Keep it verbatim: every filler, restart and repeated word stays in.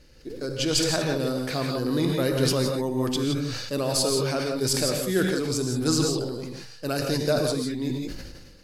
uh, just having a common enemy, right? Just like World War Two, and also having this kind of fear because it was an invisible enemy. And I think that was a unique